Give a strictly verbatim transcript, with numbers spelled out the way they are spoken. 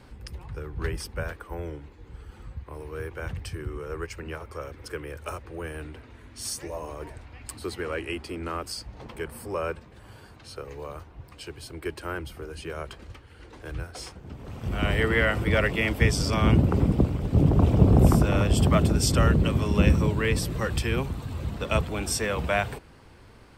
the race back home, all the way back to uh, Richmond Yacht Club. It's gonna be an upwind slog. It's supposed to be like eighteen knots, good flood. So uh, should be some good times for this yacht and us. Uh, here we are, we got our game faces on. It's uh, just about to the start of Vallejo race part two, the upwind sail back.